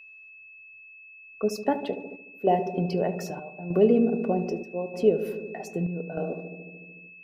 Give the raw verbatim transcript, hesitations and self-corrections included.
Gospatric fled into exile and William appointed Waltheof as the new earl.